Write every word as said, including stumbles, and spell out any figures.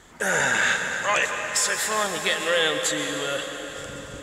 Right, so finally getting around to uh,